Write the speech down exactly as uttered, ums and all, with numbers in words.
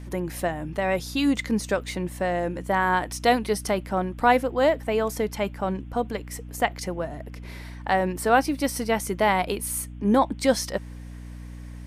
building firm. They're a huge construction firm that don't just take on private work, they also take on public sector work. Um, so as you've just suggested there, it's not just a